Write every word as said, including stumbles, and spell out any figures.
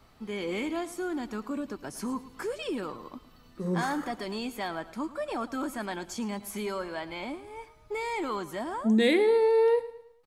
で偉そうなところとかそっくりよ。あんたと兄さんは特にお父様の血が強いわね。ねえローザ？ねえ。